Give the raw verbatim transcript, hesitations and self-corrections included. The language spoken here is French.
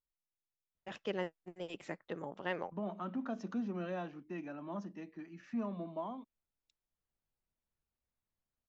Vers quelle année exactement, vraiment? Bon, en tout cas, ce que j'aimerais ajouter également, c'était qu'il fut un moment